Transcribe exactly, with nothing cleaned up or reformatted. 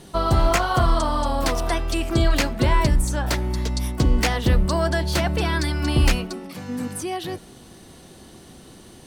В таких не влюбляются, даже будучи пьяными. Ну где же